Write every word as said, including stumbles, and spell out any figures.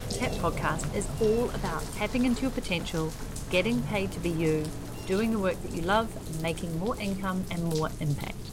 Tap Podcast is all about tapping into your potential, getting paid to be you, doing the work that you love, making more income and more impact.